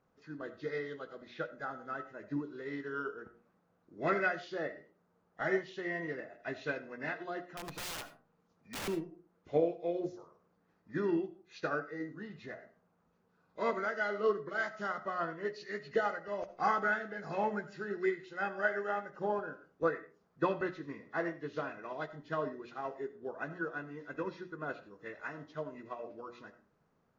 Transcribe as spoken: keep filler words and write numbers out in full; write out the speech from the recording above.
through my day, like I'll be shutting down tonight, can I do it later? Or, what did I say? I didn't say any of that. I said, when that light comes on, you pull over. You start a regen. Oh, but I got a load of blacktop on and it's it's got to go. Oh, but I ain't been home in three weeks and I'm right around the corner. Wait, don't bitch at me. I didn't design it. All I can tell you is how it works. I'm here, I mean, don't shoot the messenger, okay? I am telling you how it works. And I,